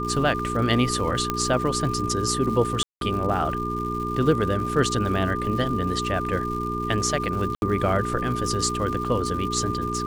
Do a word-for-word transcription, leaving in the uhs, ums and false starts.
Select from any source several sentences suitable for speaking aloud. Deliver them first in the manner condemned in this chapter, and second with due regard for emphasis toward the close of each sentence.